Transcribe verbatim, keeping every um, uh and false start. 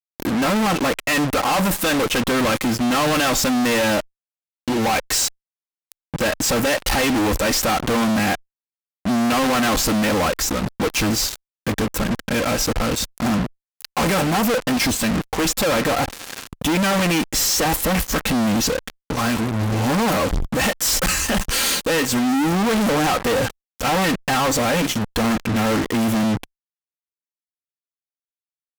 no one, like, and the other thing which I do like is no one else in there likes that, so that table, if they start doing that, no one else in there likes them, which is a good thing, I, I suppose. Um, I got another interesting request too. I got, do you know any South African music? Like, wow, that's, that's real out there. I went, I was like, I actually don't know even